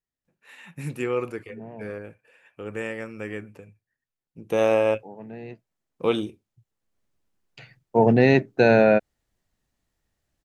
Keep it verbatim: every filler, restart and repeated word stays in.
دي برضه كانت اه. آه، أغنية جامدة جدا. انت أغنية قولي. أغنية